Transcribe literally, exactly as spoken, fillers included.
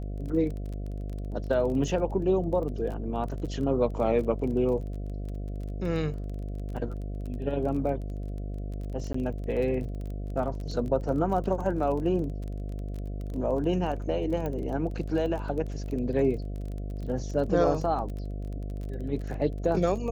ليه؟ حتى ومش هيبقى كل يوم برضه يعني ما اعتقدش انه هيبقى هيبقى كل يوم. امم هيبقى اسكندرية جنبك بحيث انك ت- ايه تعرف تظبطها، انما تروح المقاولين. المقاولين هتلاقي لها يعني ممكن تلاقي لها حاجات في اسكندرية بس هتبقى اه صعب، يرميك في حتة ما هم